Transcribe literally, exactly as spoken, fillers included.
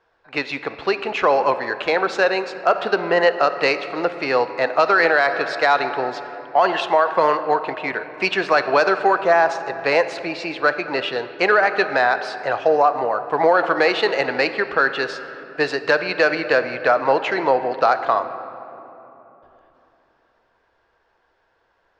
Gives you complete control over your camera settings, up-to-the-minute updates from the field, and other interactive scouting tools on your smartphone or computer. Features like weather forecast, advanced species recognition, interactive maps, and a whole lot more. For more information and to make your purchase, visit w w w dot moultrie mobile dot com.